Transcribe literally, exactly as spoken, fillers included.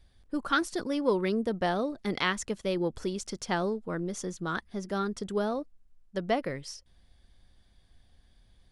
who constantly will ring the bell and ask if they will please to tell where Missus Mott has gone to dwell? The beggars.